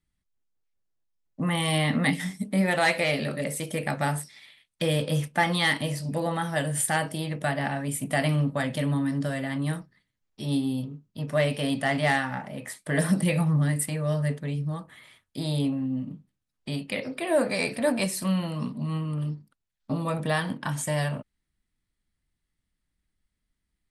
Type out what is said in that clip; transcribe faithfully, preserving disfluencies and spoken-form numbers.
Me, me- es verdad que lo que decís que capaz eh, España es un poco más versátil para visitar en cualquier momento del año y, y puede que Italia explote, como decís vos, de turismo. Y, y cre- creo que, creo que es un, un, un buen plan hacer